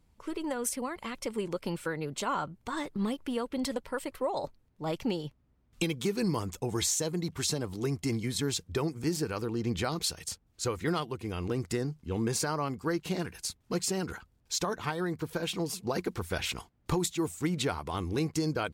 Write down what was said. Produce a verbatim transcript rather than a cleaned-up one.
including those who aren't actively looking for a new job, but might be open to the perfect role, like me. In a given month, over seventy percent of LinkedIn users don't visit other leading job sites. So if you're not looking on LinkedIn, you'll miss out on great candidates, like Sandra. Start hiring professionals like a professional. Post your free job on linkedin dot